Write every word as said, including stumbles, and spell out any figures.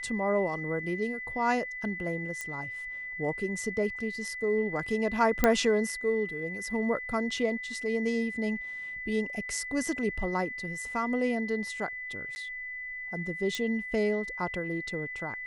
tomorrow onward, leading a quiet and blameless life, walking sedately to school, working at high pressure in school, doing his homework conscientiously in the evening, being exquisitely polite to his family and instructors. And the vision failed utterly to attract